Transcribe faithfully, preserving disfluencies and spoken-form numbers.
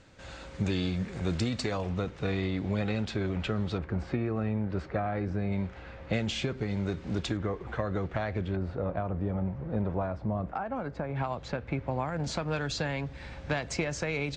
The, the detail that they went into in terms of concealing, disguising, and shipping the, the two go, cargo packages uh, out of Yemen end of last month. I don't want to tell you how upset people are, and some that are saying that T S A agents